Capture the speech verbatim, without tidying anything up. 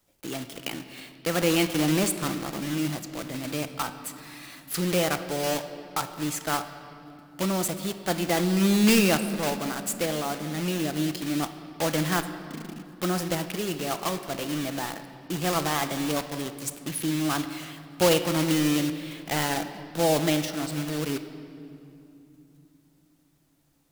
egentligen. Det var det egentligen mest handlar om i nyhetspodden, är det att fundera på att vi ska på något sätt hitta de där nya frågorna att ställa och den här nya vinklingen och, och den här, på något sätt det här kriget och allt vad det innebär i hela världen, geopolitiskt, i Finland, på ekonomin, eh, på människorna som bor i